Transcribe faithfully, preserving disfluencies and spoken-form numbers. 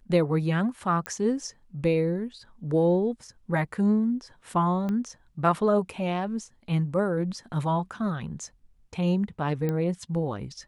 There were young foxes, bears, wolves, raccoons, fawns, buffalo calves, and birds of all kinds, tamed by various boys.